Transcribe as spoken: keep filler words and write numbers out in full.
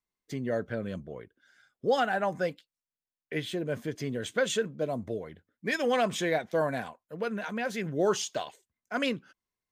fifteen-yard penalty on Boyd. One, I don't think it should have been fifteen yards. Especially should have been on Boyd. Neither one of them should have got thrown out. It wasn't. I mean, I've seen worse stuff. I mean,